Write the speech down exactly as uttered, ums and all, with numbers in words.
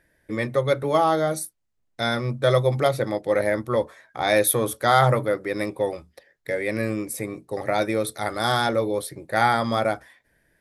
Movimiento que tú hagas, em, te lo complacemos. Por ejemplo, a esos carros que vienen con, que vienen sin, con radios análogos, sin cámara.